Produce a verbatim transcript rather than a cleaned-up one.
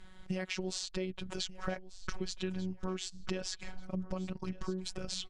The actual state of this cracked, twisted, and burst disc abundantly proves this.